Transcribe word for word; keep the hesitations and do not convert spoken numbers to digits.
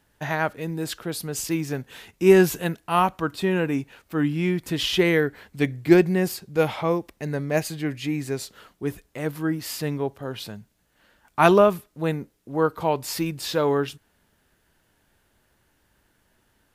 have in this Christmas season is an opportunity for you to share the goodness, the hope, and the message of Jesus with every single person. I love when we're called seed sowers.